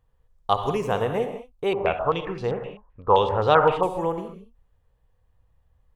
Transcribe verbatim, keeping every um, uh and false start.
আপুনি জানেনে এই গাঁথনিটো যে দহ হাজাৰ বছৰ পুৰণি?